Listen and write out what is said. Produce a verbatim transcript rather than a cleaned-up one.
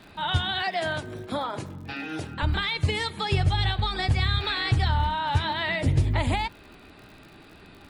Harder, huh? I might feel for you, but I won't let down my guard. Hey.